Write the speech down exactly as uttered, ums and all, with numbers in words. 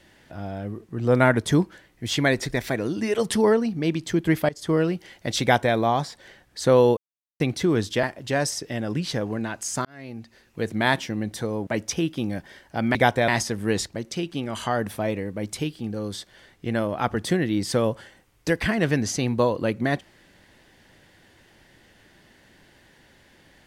uh, Leonardo too. She might have took that fight a little too early, maybe two or three fights too early, and she got that loss. So the thing too is Jess and Alicia were not signed with Matchroom until by taking a, a got that massive risk, by taking a hard fighter, by taking those, you know, opportunities. So they're kind of in the same boat. Like Match.